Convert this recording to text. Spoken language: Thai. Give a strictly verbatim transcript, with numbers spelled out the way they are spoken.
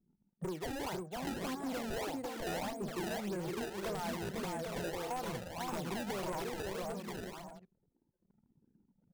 หรือว่าหรือว่าตั้งใจว่าหรือว่าหรือว่าอะไรอะไรอ้อนอ้อนหรือว่าร้อง